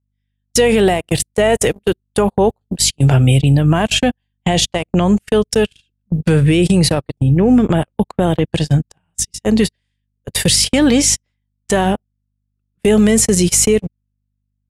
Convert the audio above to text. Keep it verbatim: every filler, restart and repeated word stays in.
Tegelijkertijd heb je toch ook, misschien wat meer in de marge, hashtag non-filter, beweging zou ik het niet noemen, maar ook wel representaties. En dus het verschil is dat veel mensen zich zeer